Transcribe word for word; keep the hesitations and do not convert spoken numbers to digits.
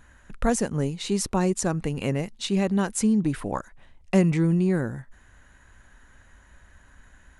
Presently she spied something in it she had not seen before, and drew nearer.